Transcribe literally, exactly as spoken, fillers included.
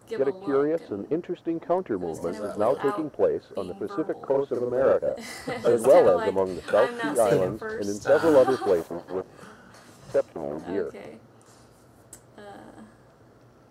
Yet a curious and, and interesting counter movement is now taking place on the Pacific verbal. coast of America, as well as like, among the South Sea Islands and in several other places with exceptional gear. Okay. Uh,